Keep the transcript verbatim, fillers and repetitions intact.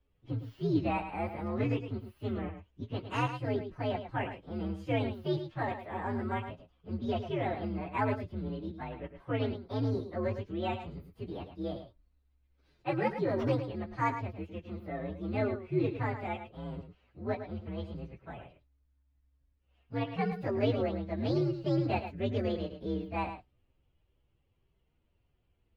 can see that as an illicit consumer, you can actually play a part in ensuring safe products are on the market and be a hero in the allergy community by reporting any allergic reactions to the F D A. I've left you a link in the podcast description so you know who to contact and what information is required. When it comes to labeling, the main thing that's regulated is that